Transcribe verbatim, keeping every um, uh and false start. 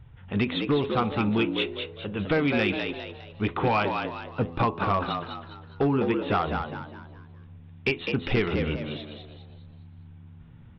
and explore something which, at the very least, requires a podcast all of its own. It's the Pyramids.